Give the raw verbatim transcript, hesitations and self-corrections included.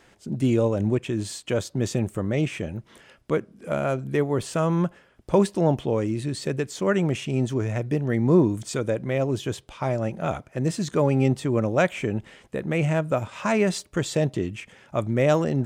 deal and which is just misinformation. But uh, there were some postal employees who said that sorting machines would have been removed so that mail is just piling up. And this is going into an election that may have the highest percentage of mail-in